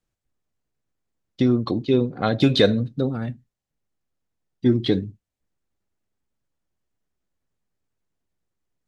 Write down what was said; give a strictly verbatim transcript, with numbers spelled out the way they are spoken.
Chương cũng Chương, à, Chương Trịnh đúng rồi. Chương Trình.